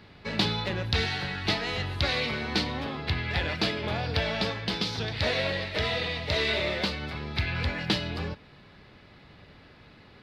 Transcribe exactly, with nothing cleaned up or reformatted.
And I think anything, and I think my love say hey, hey, hey.